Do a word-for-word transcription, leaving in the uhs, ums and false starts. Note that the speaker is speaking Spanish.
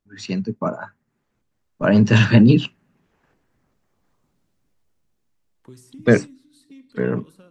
suficiente para, para intervenir. Pues sí, Pero, sí, eso sí, pero pero o sea,